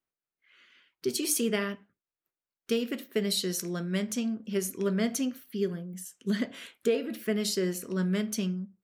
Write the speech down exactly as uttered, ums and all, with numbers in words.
Did you see that? David finishes lamenting his lamenting feelings. David finishes lamenting